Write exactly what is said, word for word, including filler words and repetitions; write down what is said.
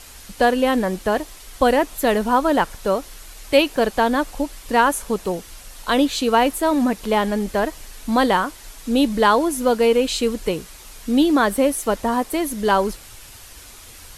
उतरल्यानंतर परत चढवावं लागतं, ते करताना खूप त्रास होतो. आणि शिवायचं म्हटल्यानंतर मला, मी ब्लाऊज वगैरे शिवते, मी माझे स्वतःचेच ब्लाऊज